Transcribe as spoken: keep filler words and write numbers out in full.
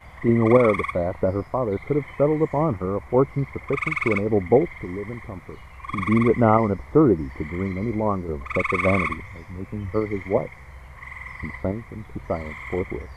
being aware of the fact that her father could have settled upon her a fortune sufficient to enable both to live in comfort. He deemed it now an absurdity to dream any longer of such a vanity as making her his wife, and sank into silence forthwith.